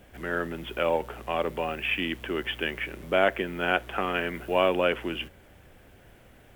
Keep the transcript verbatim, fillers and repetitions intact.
Merriman's elk, Audubon sheep to extinction. Back in that time, wildlife was